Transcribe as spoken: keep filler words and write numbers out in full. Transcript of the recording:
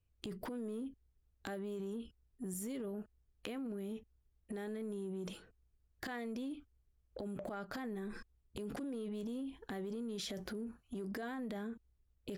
ikumi, abiri, ziro, emwe, naana n'ibiri. Kandi omu kwakana enkumi ibiri abiri n'ishatu Uganda